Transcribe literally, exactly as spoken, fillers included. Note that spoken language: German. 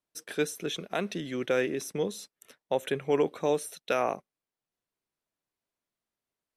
christlichen Antijudaismus auf den Holocaust dar.